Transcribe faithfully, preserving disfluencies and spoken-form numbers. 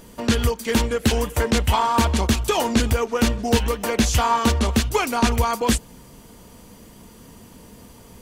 Me looking the food for me part. Down me there when bogo get shot. When all wa bust